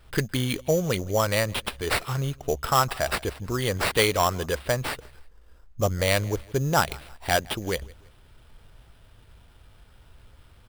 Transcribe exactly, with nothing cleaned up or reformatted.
could be only one end to this unequal contest if Brian stayed on the defensive. The man with the knife had to win.